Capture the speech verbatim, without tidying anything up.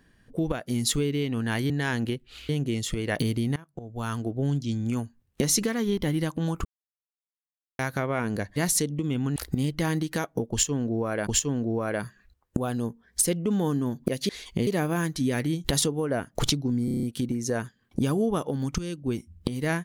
kuba enswera eno naye nange ng'enswera erina obwangu bungi nnyo. Yasigala yeetalira ku mutwe akabanga era seddume mu n'etandika okusunguwala kusunguwala. Wano seddume ono yakiraba nti yali tasobola kukigumiikiriza. Yawuuba omutwe gwe era